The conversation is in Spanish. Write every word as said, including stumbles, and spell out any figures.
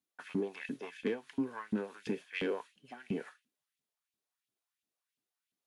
la familia Deifeo-Purana-Deifeo junior